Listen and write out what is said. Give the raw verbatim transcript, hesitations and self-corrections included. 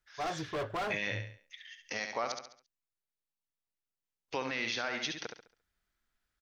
Quase foi a quarta? É, é quase planejar e editar.